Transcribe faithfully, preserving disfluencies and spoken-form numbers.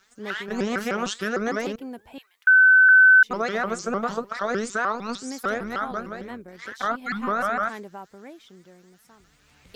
Making the payment. Taking the payment. Miss Mahoney remembered that she had had some kind of operation during the summer.